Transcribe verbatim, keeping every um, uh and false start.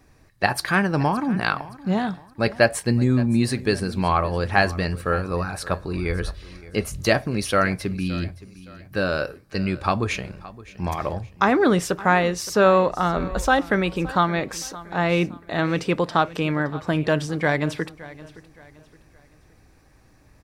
that's kind of the model now. Yeah. Like that's the new music business model. It has been for the last couple of years. It's definitely starting to be the the new publishing model. I'm really surprised. So um, aside from making comics, I am a tabletop gamer. I've been playing Dungeons and Dragons for